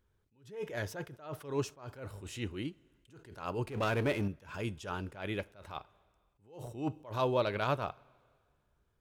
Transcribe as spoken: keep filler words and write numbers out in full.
مجھے ایک ایسا کتاب فروش پا کر خوشی ہوئی جو کتابوں کے بارے میں انتہائی جانکاری رکھتا تھا۔ وہ خوب پڑھا ہوا لگ رہا تھا۔